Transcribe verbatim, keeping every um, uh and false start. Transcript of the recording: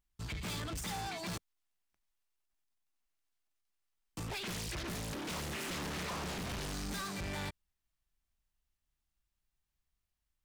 And I'm so